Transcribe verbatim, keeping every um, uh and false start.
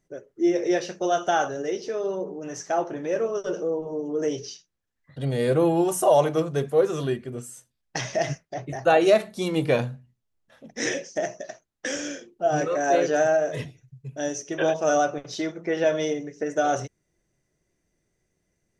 E, e achocolatado, é leite ou o Nescau primeiro ou o leite? Primeiro o sólido, depois os líquidos. Isso daí é química. Ah, Não cara, tem. já. Mas que bom falar lá contigo, porque já me, me fez dar umas